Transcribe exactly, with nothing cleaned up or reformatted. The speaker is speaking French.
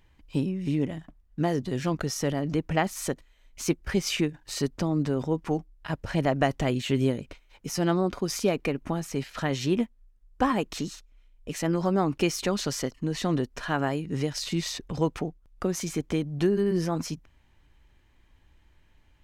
Et vu la masse de gens que cela déplace, c'est précieux ce temps de repos après la bataille, je dirais. Et cela montre aussi à quel point c'est fragile, pas acquis, et que ça nous remet en question sur cette notion de travail versus repos, comme si c'était deux entités.